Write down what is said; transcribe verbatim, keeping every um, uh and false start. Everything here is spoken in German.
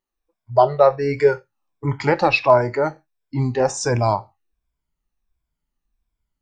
Wanderwege und Klettersteige in der Sella.